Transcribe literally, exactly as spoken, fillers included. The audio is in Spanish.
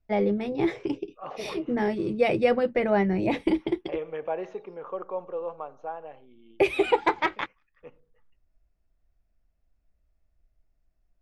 La limeña. No, ya, ya muy peruano ya. Eh, me parece que mejor compro dos manzanas y...